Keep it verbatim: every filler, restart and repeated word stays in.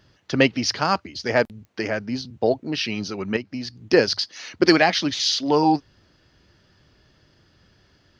to make these copies. They had they had these bulk machines that would make these discs, but they would actually slow